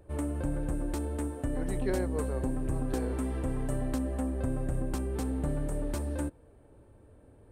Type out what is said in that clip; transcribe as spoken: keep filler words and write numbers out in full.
여기 교회보다 없는데